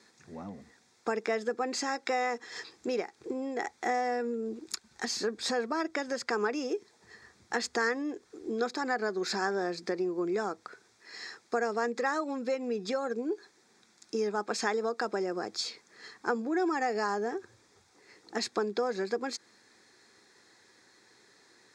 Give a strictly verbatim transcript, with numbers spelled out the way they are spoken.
Uau. Perquè has de pensar que, mira, les barques del Camarí estan, no estan arredossades de ningun lloc, però va entrar un vent mitjorn i es va passar llavors cap allà baix, amb una maregada espantosa. Has de pensar